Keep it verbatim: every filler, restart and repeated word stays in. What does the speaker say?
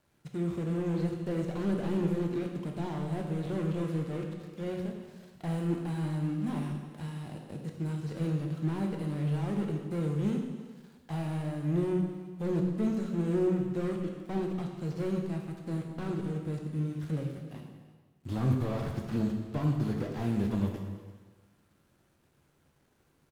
Als de economie zegt steeds aan het einde van het eerste kwartaal hebben we zo en zoveel doden gekregen. En um, nou ja, uh, het is vandaag dus eenendertig maart en er zouden in theorie uh, nu honderdtwintig miljoen doses van het AstraZeneca-vaccin aan de Europese Unie geleverd zijn. Lang verwacht het triomfantelijke einde van het